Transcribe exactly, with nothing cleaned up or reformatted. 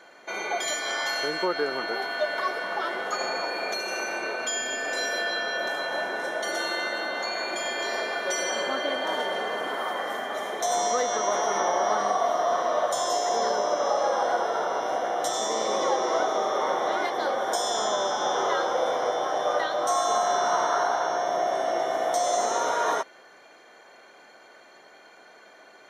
ఇంకోటి ఏమంటే